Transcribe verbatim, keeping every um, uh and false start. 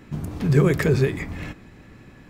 to do it because it